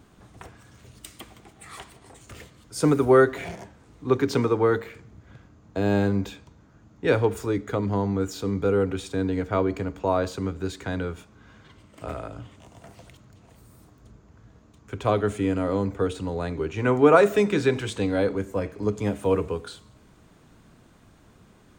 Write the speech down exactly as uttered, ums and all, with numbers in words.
some of the work, look at some of the work, and yeah, hopefully come home with some better understanding of how we can apply some of this kind of uh, photography in our own personal language. You know, what I think is interesting, right, with like looking at photo books